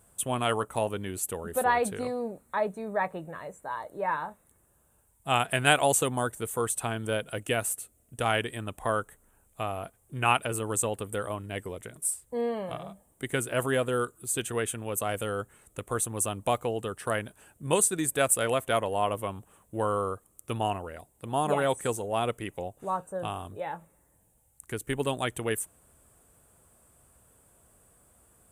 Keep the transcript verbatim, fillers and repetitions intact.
one I recall the news story but for, I too. do I do recognize that, yeah. Uh, and that also marked the first time that a guest died in the park, uh, not as a result of their own negligence. Mm. Uh, because every other situation was either the person was unbuckled or trying... Most of these deaths, I left out a lot of them, were the monorail. The monorail yes. kills a lot of people. Lots of, um, yeah. Because people don't like to wait... For